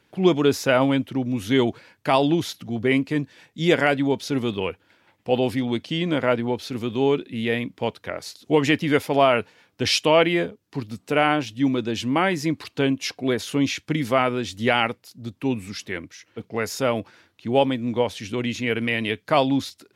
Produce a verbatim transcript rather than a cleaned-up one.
colaboração entre o Museu Carl Lust Gulbenkian e a Rádio Observador. Pode ouvi-lo aqui na Rádio Observador e em podcast. O objetivo é falar da história por detrás de uma das mais importantes coleções privadas de arte de todos os tempos. A coleção que o homem de negócios de origem arménia Carl Lust